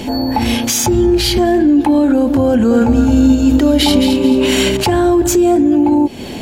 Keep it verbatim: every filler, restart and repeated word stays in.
心生般若波罗蜜多时，照见无